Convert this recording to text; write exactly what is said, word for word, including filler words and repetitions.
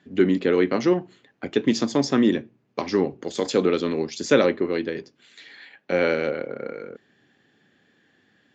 deux mille calories par jour, à quatre mille cinq cents, cinq mille par jour pour sortir de la zone rouge. C'est ça la recovery diet. Euh...